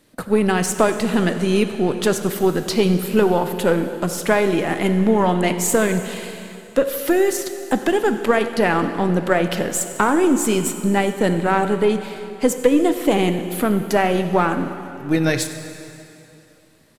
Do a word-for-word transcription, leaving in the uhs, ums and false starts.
When I spoke to him at the airport just before the team flew off to Australia, and more on that soon. But first, a bit of a breakdown on the Breakers. R N Z's Nathan Rarere has been a fan from day one. When they